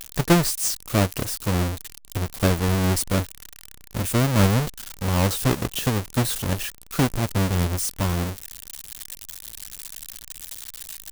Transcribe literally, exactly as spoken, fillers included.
The ghosts, cried Gascoigne in a quavering whisper, and for a moment Miles felt the chill of goose flesh creep up and down his spine.